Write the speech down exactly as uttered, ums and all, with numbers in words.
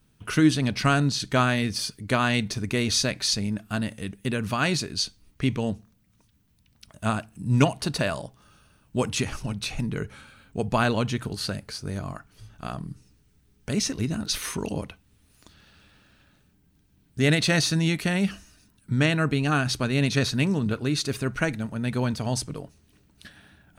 Cruising, a trans guy's guide to the gay sex scene, and it, it, it advises people uh, not to tell what ge- what gender, what biological sex they are. Um, basically, that's fraud. The N H S in the U K, men are being asked by the N H S in England at least if they're pregnant when they go into hospital.